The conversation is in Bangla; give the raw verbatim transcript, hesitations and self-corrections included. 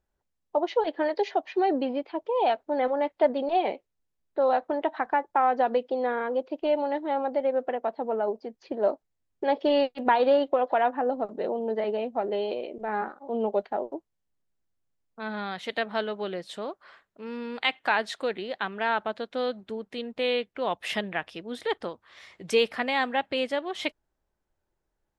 অবশ্য এখানে তো সবসময় বিজি থাকে, এখন এমন একটা দিনে তো এখন এটা ফাঁকা পাওয়া যাবে কিনা আগে থেকে মনে হয় আমাদের এ ব্যাপারে কথা বলা উচিত ছিল, নাকি বাইরেই করা করা ভালো হবে, অন্য জায়গায় হলে বা অন্য কোথাও। আহ সেটা ভালো বলেছো। উম এক কাজ করি, আমরা আপাতত দু তিনটে একটু অপশন রাখি, বুঝলে তো, যেখানে আমরা পেয়ে যাব